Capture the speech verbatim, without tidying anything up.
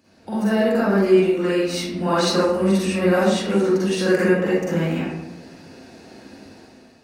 Um velho cavalheiro inglês mostra alguns dos melhores produtos da Grã-Bretanha.